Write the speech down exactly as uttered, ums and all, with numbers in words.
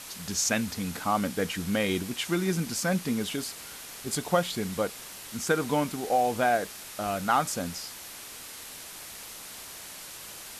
dissenting comment that you've made, which really isn't dissenting, it's just, it's a question. But instead of going through all that uh, nonsense,